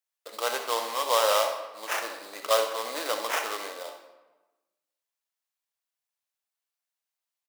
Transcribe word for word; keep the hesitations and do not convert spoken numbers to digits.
Galitonlu bayağı Mısır, Galitonlu değil de Mısırlıyla.